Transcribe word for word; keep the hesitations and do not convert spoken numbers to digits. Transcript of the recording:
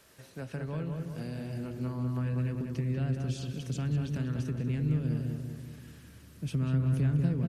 De hacer gol, eh, no, no había tenido continuidad estos, estos años, este año la estoy teniendo, eh, eso me da confianza y bueno.